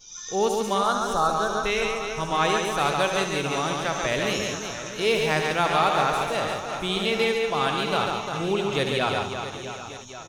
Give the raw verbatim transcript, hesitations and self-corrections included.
ओस्मान सागर ते हमायत सागर दे निर्माण शा पैह्‌लें एह् हैदराबाद आस्तै पीने दे पानी दा मूल जरिया हा।